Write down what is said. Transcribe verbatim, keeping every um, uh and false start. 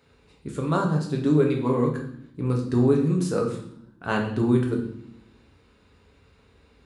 If a man has to do any work, he must do it himself and do it with